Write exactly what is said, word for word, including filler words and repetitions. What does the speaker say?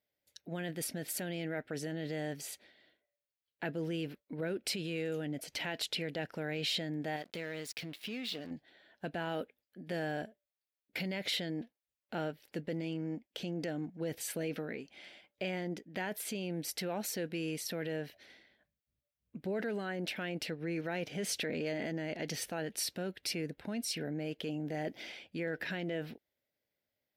one of the Smithsonian representatives, I believe, wrote to you, and it's attached to your declaration, that there is confusion about the connection of the Benin Kingdom with slavery. And that seems to also be sort of borderline trying to rewrite history. And I, I just thought it spoke to the points you were making, that you're kind of